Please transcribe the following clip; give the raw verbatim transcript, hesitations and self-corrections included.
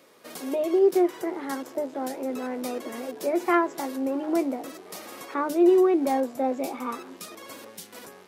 Many different houses are in our neighborhood. This house has many windows. How many windows does it have?